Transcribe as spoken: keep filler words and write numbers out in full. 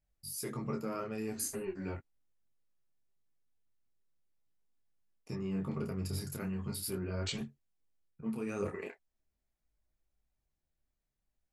Se comportaba medio extraño. Tenía comportamientos extraños con su celular. No podía dormir.